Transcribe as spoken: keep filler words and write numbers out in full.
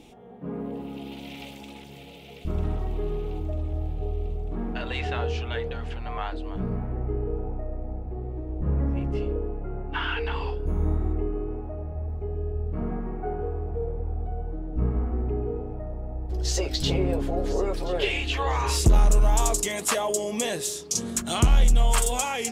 Ali sa Shulay Dur from the Mazma. C T. Ah, no. Six chill, fool, for real, for real. Slide on the house, guarantee I won't miss. I know, I